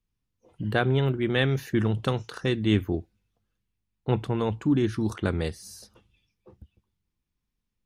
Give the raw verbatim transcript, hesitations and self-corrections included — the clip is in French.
Damiens lui-même fut longtemps très dévot, entendant tous les jours la messe.